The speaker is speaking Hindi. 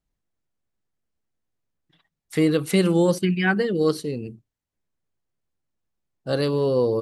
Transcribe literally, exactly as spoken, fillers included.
फिर फिर वो सीन याद है, वो सीन। अरे वो